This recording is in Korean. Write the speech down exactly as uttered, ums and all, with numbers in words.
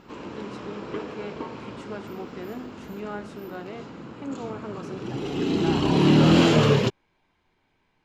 지금 그렇게 귀추가 주목되는 중요한 순간에 행동을 한 것은 아닙니다.